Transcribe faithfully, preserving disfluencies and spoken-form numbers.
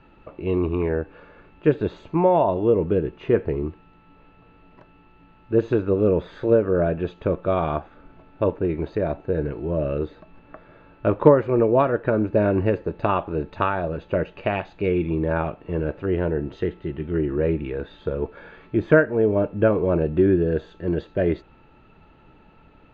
in here. Just a small little bit of chipping. This is the little sliver I just took off. Hopefully you can see how thin it was. Of course, when the water comes down and hits the top of the tile, it starts cascading out in a three hundred sixty degree radius. So you certainly want, don't want to do this in a space